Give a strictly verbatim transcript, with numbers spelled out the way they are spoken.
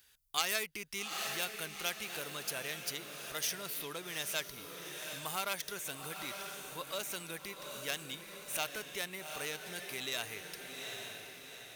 I I टीतील या कंत्राटी कर्मचाऱ्यांचे प्रश्न सोडविण्यासाठी महाराष्ट्र संघटित व असंघटित यांनी सातत्याने प्रयत्न केले आहेत.